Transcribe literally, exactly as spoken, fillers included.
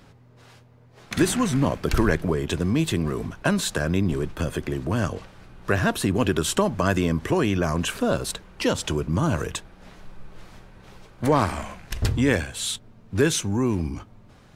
This was not the correct way to the meeting room, and Stanley knew it perfectly well. Perhaps he wanted to stop by the employee lounge first, just to admire it. Wow, yes, this room.